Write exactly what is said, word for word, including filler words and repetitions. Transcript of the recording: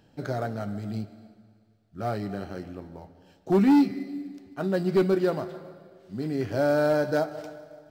karangan mini la ilaha illallah kuli anna nyige maryama mini hada